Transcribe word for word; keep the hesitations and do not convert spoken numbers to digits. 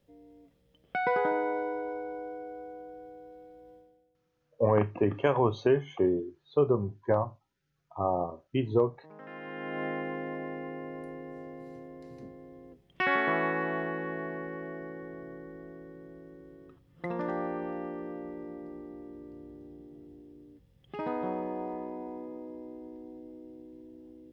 ont été carrossés chez Sodomka à Bizok.